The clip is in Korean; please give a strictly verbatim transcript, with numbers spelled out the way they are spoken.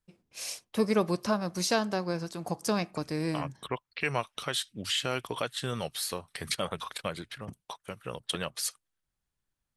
독일어 못하면 무시한다고 해서 좀 아, 걱정했거든. 그렇게 막 하시, 무시할 것 같지는 없어. 괜찮아. 걱정하실 필요는, 걱정할 필요는 없- 전혀 없어.